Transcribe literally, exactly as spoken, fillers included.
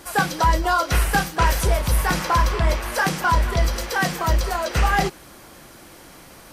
Suck my nose, suck my tits, suck my clit, suck my dick, touch my toes.